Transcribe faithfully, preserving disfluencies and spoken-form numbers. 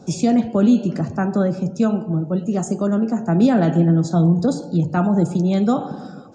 decisiones políticas, tanto de gestión como de políticas económicas, también la tienen los adultos y estamos definiendo